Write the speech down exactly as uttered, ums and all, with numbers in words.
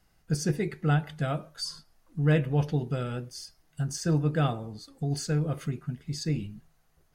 Pacific black ducks, red wattlebirds, and silver gulls also are frequently seen.